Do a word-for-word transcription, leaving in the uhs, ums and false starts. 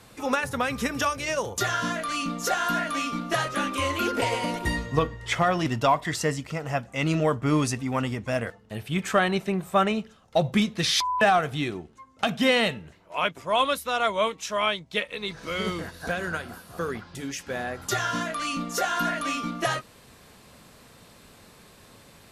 Evil mastermind Kim Jong-il. Charlie, Charlie, the drunk guinea pig. Look, Charlie, the doctor says you can't have any more booze if you want to get better. And if you try anything funny, I'll beat the shit out of you. Again. I promise that I won't try and get any booze. Better not, you furry douchebag. Charlie, Charlie, the